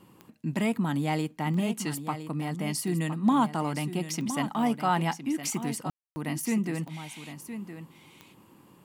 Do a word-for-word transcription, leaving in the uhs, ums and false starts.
Bregman jäljittää neitsyyspakkomielteen synnyn maatalouden keksimisen aikaan ja yksityisomaisuuden syntyyn.